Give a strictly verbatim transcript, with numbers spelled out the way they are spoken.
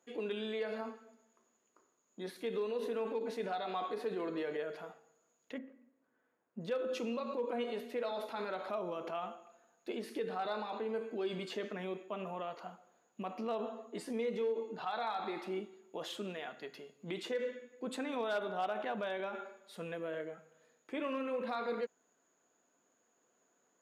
कुंडली लिया था जिसके दोनों सिरों को किसी धारा मापी से जोड़ दिया गया था। ठीक, जब चुंबक को कहीं स्थिर अवस्था में रखा हुआ था तो इसके धारा मापी में कोई विक्षेप नहीं उत्पन्न हो रहा था, मतलब इसमें जो धारा आती थी वह शून्य आती थी, विक्षेप कुछ नहीं हो रहा तो धारा क्या बहेगा, शून्य बहेगा। फिर उन्होंने उठा करके